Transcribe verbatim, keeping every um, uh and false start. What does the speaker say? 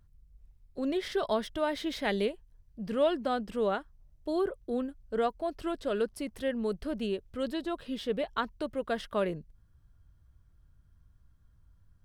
ঊনিশশো অষ্টআশি সালে দ্রোল দঁদ্রোয়া পুর উন রঁকোঁত্র চলচ্চিত্রের মধ্য দিয়ে প্রযোজক হিসেবে আত্মপ্রকাশ করেন।